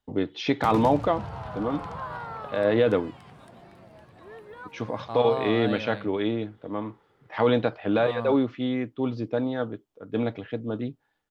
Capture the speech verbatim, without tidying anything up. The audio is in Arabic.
وبتشيك على الموقع. تمام. آه يدوي، بتشوف اخطاء اه، ايه، ايوه ايوه. مشاكله ايه. تمام. بتحاول انت تحلها اه. يدوي، وفي تولز تانية بتقدم لك الخدمة دي.